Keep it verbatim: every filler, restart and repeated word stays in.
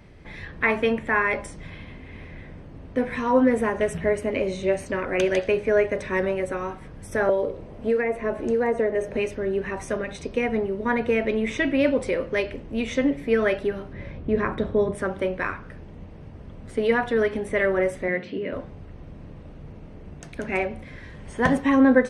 I think that the problem is that this person is just not ready. Like, they feel like the timing is off. So you guys have, you guys are in this place where you have so much to give and you want to give, and you should be able to. Like, you shouldn't feel like you you have to hold something back. So you have to really consider what is fair to you. Okay, so that is pile number two.